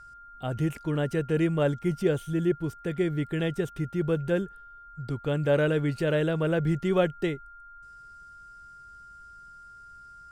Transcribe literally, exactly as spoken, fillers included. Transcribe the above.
आधीच कुणाच्या तरी मालकीची असलेली पुस्तके विकण्याच्या स्थितीबद्दल दुकानदाराला विचारायला मला भीती वाटते.